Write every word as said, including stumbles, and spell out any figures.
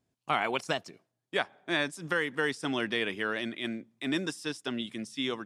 All right, what's that do? Yeah, it's very, very similar data here. And, and, and in the system, you can see over